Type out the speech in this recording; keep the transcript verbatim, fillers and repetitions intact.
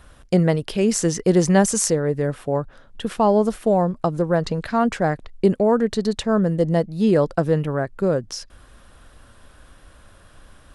In many cases, it is necessary, therefore, to follow the form of the renting contract in order to determine the net yield of indirect goods.